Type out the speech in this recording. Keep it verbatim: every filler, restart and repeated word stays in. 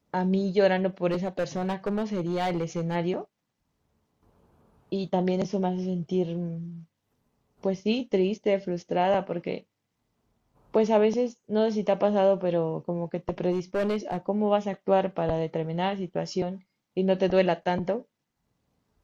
a mí llorando por esa persona, cómo sería el escenario. Y también eso me hace sentir, mm, pues sí, triste, frustrada, porque pues a veces, no sé si te ha pasado, pero como que te predispones a cómo vas a actuar para determinada situación y no te duela tanto.